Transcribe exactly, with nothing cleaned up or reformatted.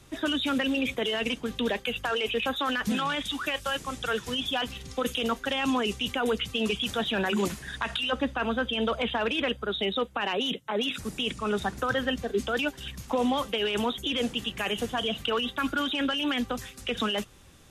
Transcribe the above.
resolución del Ministerio de Agricultura que establece esa zona no es sujeto de control judicial porque no crea, modifica o extingue situación alguna. Aquí lo que estamos haciendo es abrir el proceso para ir a discutir con los actores del territorio cómo debemos identificar esas áreas que hoy están produciendo alimentos, que son las